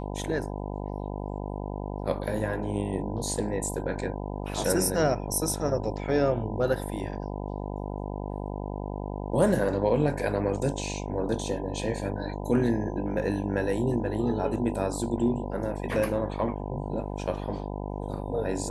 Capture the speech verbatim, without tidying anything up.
مش لازم. أو- يعني نص الناس تبقى كده عشان حاسسها ال... حاسسها تضحية مبالغ فيها. وانا انا بقول لك انا ما رضيتش ما رضيتش يعني انا شايف انا كل الم... الملايين الملايين اللي قاعدين بيتعذبوا دول انا في ايدي ان انا ارحمهم؟ لا مش هرحمهم. انا عايز